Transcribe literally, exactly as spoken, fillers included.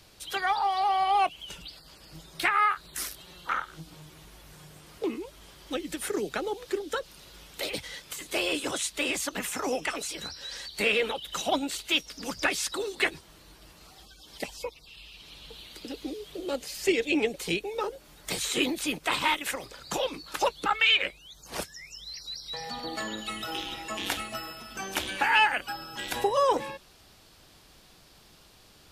Stopp! Katt! Mm, vad är det frågan om, grodan? Det, det är just det som är frågan, ser du. Det är något konstigt borta i skogen. Jaså? Man ser ingenting, man. Det syns inte härifrån. Kom, hoppa med! Här! Var?